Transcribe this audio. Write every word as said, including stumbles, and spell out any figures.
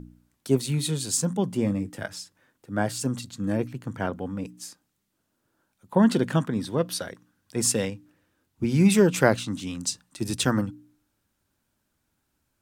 gives users a simple D N A test to match them to genetically compatible mates. According to the company's website, they say, "We use your attraction genes to determine